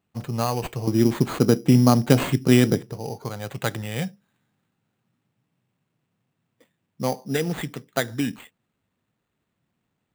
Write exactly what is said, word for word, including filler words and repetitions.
mám tu nálož toho vírusu v sebe, tým mám ťažší priebeh toho ochorenia. To tak nie je? No, nemusí to tak byť.